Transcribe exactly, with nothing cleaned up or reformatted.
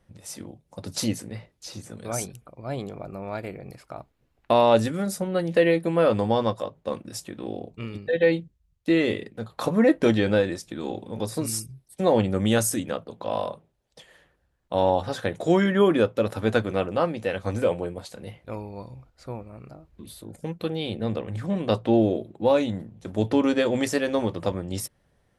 ですよ。あとチーズね。チーズも安い。ワインか。ワインは飲まれるんですか？ああ、自分そんなにイタリア行く前は飲まなかったんですけど、うん。イタリア行って、なんかかぶれってわけじゃないですけど、なんかそ、素うん。直に飲みやすいなとか、ああ、確かにこういう料理だったら食べたくなるな、みたいな感じでは思いましたね。おー、そうなんだ。そうそう、本当に、なんだろう、日本だとワインってボトルでお店で飲むと多分にせんえん